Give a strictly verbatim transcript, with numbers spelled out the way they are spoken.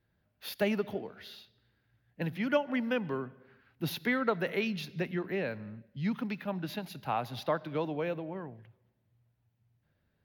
Stay the course. And if you don't remember the spirit of the age that you're in, you can become desensitized and start to go the way of the world.